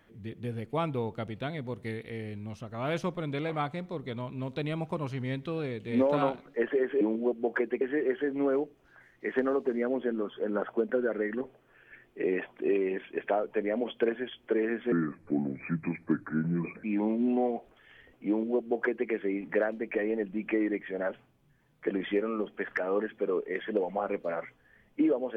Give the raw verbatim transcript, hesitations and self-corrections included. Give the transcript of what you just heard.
de, ¿desde cuándo, capitán? Porque eh, nos acaba de sorprender la imagen porque no no teníamos conocimiento de, de no, esta... No, ese es un boquete, ese, ese es nuevo, ese no lo teníamos en los en las cuentas de arreglo. Este, es, está, teníamos tres, tres eh, poloncitos pequeños y uno y un boquete que se grande que hay en el dique direccional, que lo hicieron los pescadores, pero ese lo vamos a reparar y vamos a